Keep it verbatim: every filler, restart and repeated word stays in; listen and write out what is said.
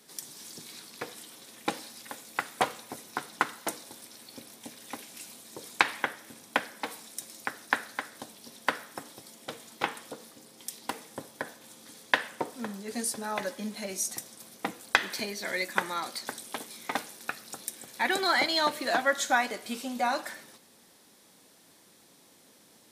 Mm, you can smell the bean paste. The taste already come out. I don't know any of you ever tried a Peking duck?